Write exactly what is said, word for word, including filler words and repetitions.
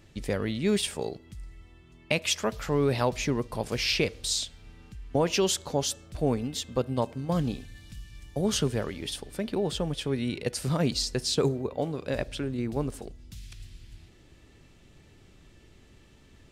be very useful. Extra crew helps you recover ships. Modules cost points but not money. Also very useful. Thank you all so much for the advice. That's so on absolutely wonderful.